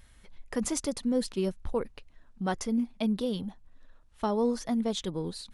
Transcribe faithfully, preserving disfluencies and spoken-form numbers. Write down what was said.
consisted mostly of pork, mutton, and game, fowls and vegetables.